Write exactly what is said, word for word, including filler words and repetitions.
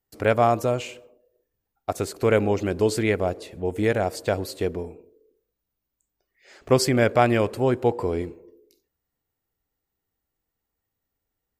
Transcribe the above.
sprevádzaš a cez ktoré môžeme dozrievať vo viere a vzťahu s Tebou. Prosíme, Pane, o Tvoj pokoj,